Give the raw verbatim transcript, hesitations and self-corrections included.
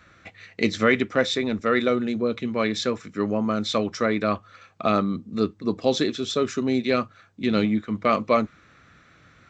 It's very depressing and very lonely working by yourself if you're a one-man sole trader. Um, the the positives of social media, you know, you can bounce